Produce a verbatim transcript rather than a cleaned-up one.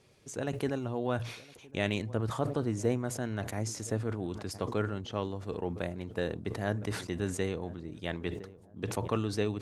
اسألك كده اللي هو يعني انت بتخطط ازاي مثلا انك عايز تسافر وتستقر ان شاء الله في اوروبا؟ يعني انت بتهدف لده ازاي او بت- يعني بت بتفكر له ازاي